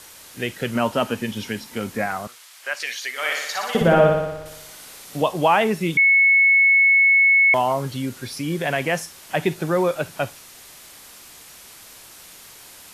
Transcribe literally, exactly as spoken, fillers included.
they could melt up if interest rates go down. That's interesting. Okay, so tell me about what, why is the wrong do you perceive? And I guess I could throw a, a